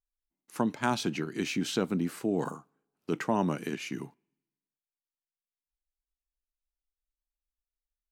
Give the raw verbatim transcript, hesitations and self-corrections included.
From Passenger, Issue seventy-four, the Trauma Issue.